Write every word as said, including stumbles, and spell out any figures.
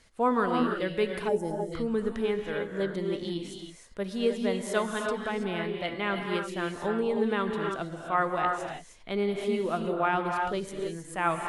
Formerly, their big cousin, Puma the Panther, lived in the east, but he has been so hunted by man that now he is found only in the mountains of the far west, and in a few of the wildest places in the south.